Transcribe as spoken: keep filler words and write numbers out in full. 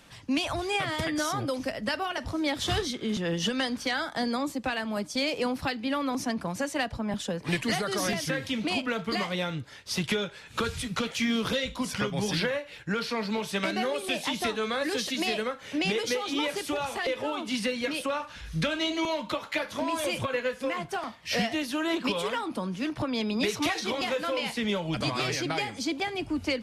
Mais on est à un an, donc d'abord la première chose, je, je, je maintiens, un an c'est pas la moitié et on fera le bilan dans cinq ans. Ça c'est la première chose. On est tous d'accord. C'est ça qui me trouble un peu, la... Marianne, c'est que quand tu, quand tu réécoutes le Bourget, le changement c'est maintenant, eh ben oui, ceci c'est demain, ceci c'est demain. Mais, mais, mais, mais hier soir, Hérault il disait hier mais... soir, donnez-nous encore quatre ans et on fera les réformes. Mais attends, je suis euh, désolé quoi. Mais tu l'as entendu le Premier ministre. Mais quelle grande réforme s'est mis en route? J'ai bien, j'ai bien écouté le